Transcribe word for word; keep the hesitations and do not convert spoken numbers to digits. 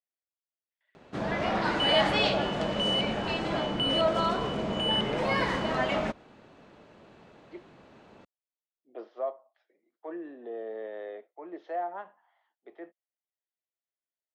بالضبط. كل كل ساعة بتد